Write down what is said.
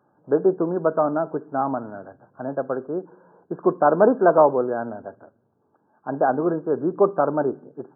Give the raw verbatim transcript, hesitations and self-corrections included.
బేటీ తుమ్మి బతావు నా కుచ్ నామ్ అన్నాడట. అనేటప్పటికీ ఇస్కు టర్మరిక్ లగావు బోల్గా అన్నాడట. అంటే అందు గురించి వీ కో టర్మరిక్ ఇట్స్